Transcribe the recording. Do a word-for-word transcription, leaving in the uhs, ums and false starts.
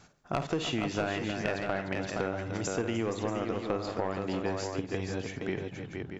After she resigned as Prime Minister, Mister Lee was one of the first foreign leaders to pay her tribute.